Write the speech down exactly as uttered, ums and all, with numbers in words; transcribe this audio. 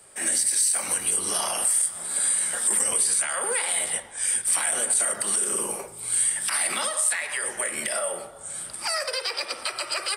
And this to someone you love. Roses are red, violets are blue. I'm outside your window.